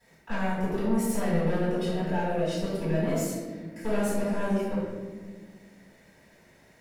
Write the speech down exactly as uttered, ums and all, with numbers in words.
A ty první scény byly natočené právě ve čtvrti Venice, která se nachází v